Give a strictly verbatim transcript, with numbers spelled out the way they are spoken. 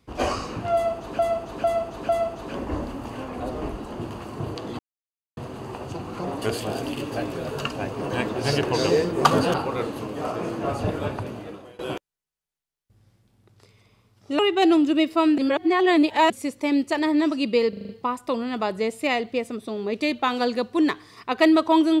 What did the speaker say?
Loriba Nongjumi from the Nalani system Chananabagi bill passed on about J C I L P S Samsung Maite Pangal Gapuna, Akan Makong